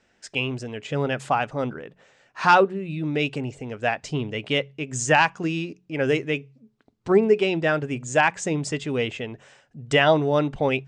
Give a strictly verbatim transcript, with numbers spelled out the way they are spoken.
games and they're chilling at five hundred. How do you make anything of that team? They get exactly, you know, they, they bring the game down to the exact same situation, down one point